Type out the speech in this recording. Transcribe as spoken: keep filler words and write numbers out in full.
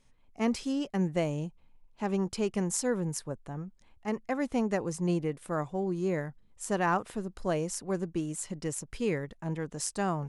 And he and they, having taken servants with them, and everything that was needed for a whole year, set out for the place where the beast had disappeared under the stone.